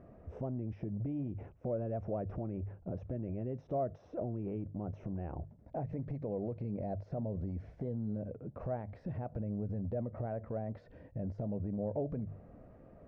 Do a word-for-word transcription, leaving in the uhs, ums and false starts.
funding should be for that F Y twenty uh, spending, and it starts only eight months from now. I think people are looking at some of the thin cracks happening within Democratic ranks and some of the more open